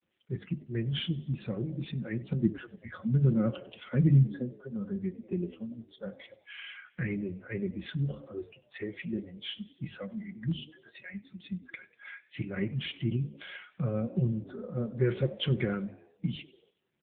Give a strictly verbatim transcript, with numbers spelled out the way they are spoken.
Es gibt Menschen, die sagen, die sind einsam, die bekommen danach in Freiwilligenzentren oder über die Telefonnetzwerke einen, einen Besuch. Aber es gibt sehr viele Menschen, die sagen eben nicht, dass sie einsam sind. Sie leiden still. Und wer sagt schon gern, ich